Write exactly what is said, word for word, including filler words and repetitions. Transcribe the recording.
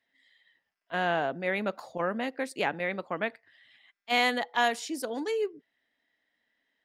uh, Mary McCormick or yeah, Mary McCormick. And uh, she's only